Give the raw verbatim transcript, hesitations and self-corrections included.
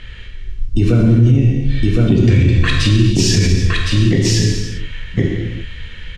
И во мне, и во мне летают птицы, птицы.